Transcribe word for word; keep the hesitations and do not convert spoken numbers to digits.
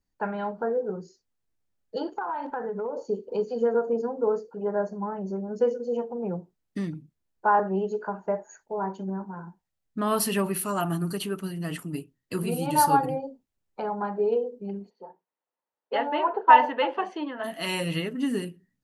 Também amo fazer doce. Em falar em fazer doce, esses dias eu fiz um doce pro Dia das Mães. Eu não sei se você já comeu. Hum. Pavê de café com chocolate, meu amado. Nossa, eu já ouvi falar, mas nunca tive a oportunidade de comer. Eu vi vídeo Menina, é uma, sobre. de- é uma delícia. E É bem, muito parece bem fácil de fazer. facinho, né? É, já ia dizer.